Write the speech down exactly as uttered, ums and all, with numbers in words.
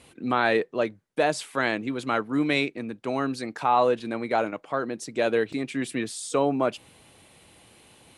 My like best friend, he was my roommate in the dorms in college, and then we got an apartment together. He introduced me to so much